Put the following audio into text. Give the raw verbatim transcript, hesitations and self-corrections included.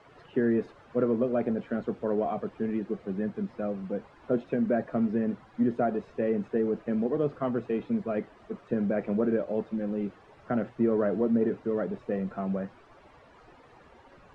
curious what it would look like in the transfer portal, what opportunities would present themselves. But Coach Tim Beck comes in, you decide to stay and stay with him. What were those conversations like with Tim Beck, and what did it ultimately kind of feel right? What made it feel right to stay in Conway?